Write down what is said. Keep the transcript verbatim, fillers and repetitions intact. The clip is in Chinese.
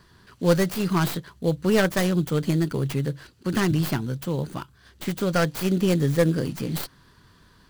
我的计划是我不要再用昨天那个我觉得不太理想的做法去做到今天的任何一件事。